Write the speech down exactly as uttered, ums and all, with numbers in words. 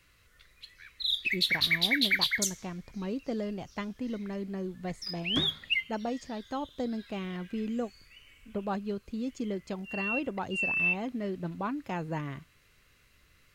អ៊ីស្រាអែលនឹងដាក់ទណ្ឌកម្មថ្មីទៅលើអ្នកតាំងទីលំនៅនៅ West Bank ដើម្បីឆ្លើយតបទៅនឹងការវាយលុករបស់យោធាជាលើកចុងក្រោយរបស់អ៊ីស្រាអែលនៅតំបន់កាហ្សា